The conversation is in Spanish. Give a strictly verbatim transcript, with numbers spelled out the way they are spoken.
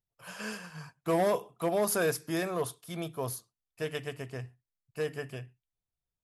¿Cómo, cómo se despiden los químicos? ¿Qué, qué, qué, qué, qué? ¿Qué, qué, qué?